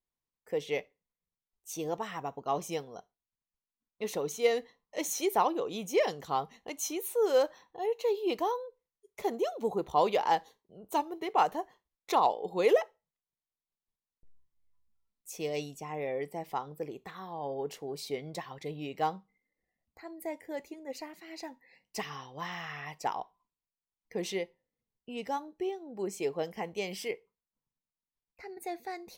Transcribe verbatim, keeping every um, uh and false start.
可是企鹅爸爸不高兴了。首先，洗澡有益健康，其次，这浴缸肯定不会跑远，咱们得把它找回来。企鹅一家人在房子里到处寻找着浴缸，他们在客厅的沙发上找啊找，可是浴缸并不喜欢看电视。他们在饭厅